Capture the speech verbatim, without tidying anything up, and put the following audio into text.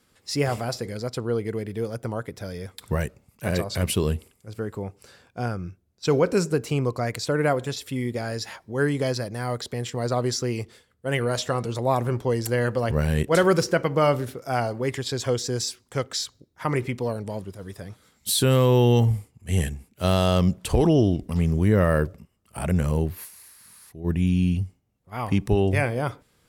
see how fast it goes. That's a really good way to do it. Let the market tell you. Right. That's I, awesome. Absolutely. That's very cool. Um, so what does the team look like? It started out with just a few of you guys. Where are you guys at now expansion wise? Obviously running a restaurant, there's a lot of employees there, but like right. whatever the step above, uh, waitresses, hostess, cooks, how many people are involved with everything? So man, um, total, I mean, we are, I don't know, forty wow. people. Yeah. Yeah.